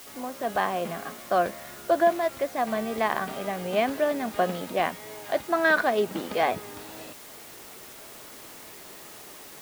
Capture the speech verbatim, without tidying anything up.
mo sa bahay ng aktor, bagamat kasama nila ang ilang miyembro ng pamilya at mga kaibigan.